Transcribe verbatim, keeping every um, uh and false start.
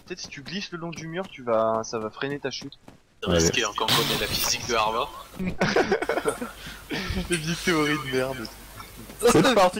Peut-être si tu glisses le long du mur, tu vas, ça va freiner ta chute. C'est risqué, hein, quand on connaît la physique de Harvard. Les petites théories de merde. C'est parti.